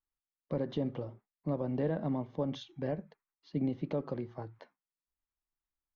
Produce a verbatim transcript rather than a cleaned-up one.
Per exemple, la bandera amb el fons verd significa el califat.